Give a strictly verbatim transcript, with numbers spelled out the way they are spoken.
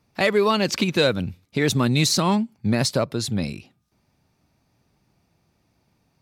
Hey everyone, it's Keith Urban. Here's my new song, Messed Up As Me.